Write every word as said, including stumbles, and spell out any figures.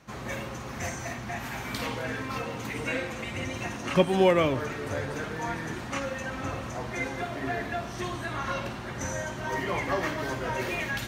Couple more though.